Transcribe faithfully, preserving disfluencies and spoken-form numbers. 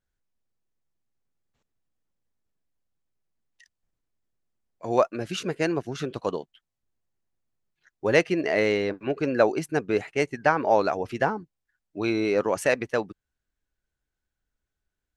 هو ما فيش مكان ما فيهوش انتقادات، ولكن آآ ممكن لو قِسنا بحكاية الدعم، آه، لأ هو في دعم، والرؤساء بتوع